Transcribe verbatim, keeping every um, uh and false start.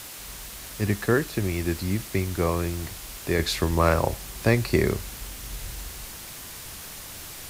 It occurred to me that you've been going the extra mile. Thank you.